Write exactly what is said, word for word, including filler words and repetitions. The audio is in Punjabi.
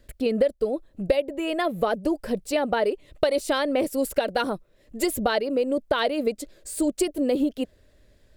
ਕੇਂਦਰ ਤੋਂ ਬੈੱਡ ਦੇ ਇਹਨਾਂ ਵਾਧੂ ਖ਼ਰਚਿਆਂ ਬਾਰੇ ਪਰੇਸ਼ਾਨ ਮਹਿਸੂਸ ਕਰਦਾ ਹਾਂ ਜਿਸ ਬਾਰੇ ਮੈਨੂੰ ਤਾਰੇ ਵਿੱਚ ਸੂਚਿਤ ਨਹੀਂ ਕੀ